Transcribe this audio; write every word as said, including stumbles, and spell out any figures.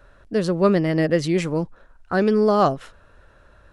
There's a woman in it, as usual. I'm in love.